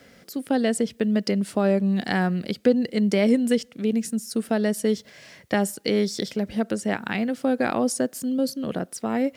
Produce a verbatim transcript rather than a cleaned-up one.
zuverlässig bin mit den Folgen. Ähm, ich bin in der Hinsicht wenigstens zuverlässig, dass ich, ich glaube, ich habe bisher eine Folge aussetzen müssen oder zwei.